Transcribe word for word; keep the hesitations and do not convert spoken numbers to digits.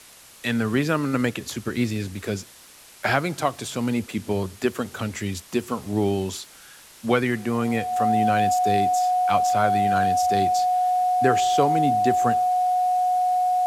And the reason I'm going to make it super easy is because having talked to so many people, different countries, different rules, whether you're doing it from the United States, outside of the United States, there are so many different